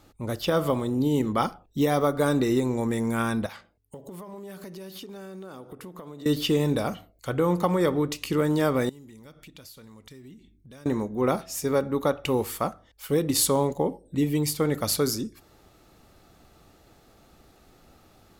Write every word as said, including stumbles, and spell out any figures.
nga kyava mu nnyimba y'Abaganda ey'Engoma Eŋŋanda. Okuva mu myaka gya kinaana okutuuka mu gy'ekyenda, kadonkamu yabuutikirwa nnyo abayimbi nga Peterson Mutebi, Dani Mugula, Ssebadduka Toofa, Fred Sonko, Livingstone Kasozi,